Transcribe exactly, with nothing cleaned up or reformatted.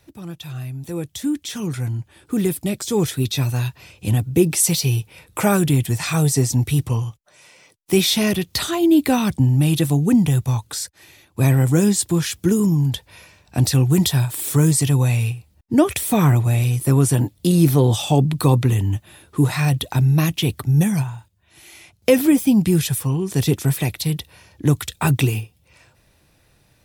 Upon a time, there were two children who lived next door to each other in a big city, crowded with houses and people. They shared a tiny garden made of a window box, where a rosebush bloomed until winter froze it away. Not far away, there was an evil hobgoblin who had a magic mirror. Everything beautiful that it reflected looked ugly.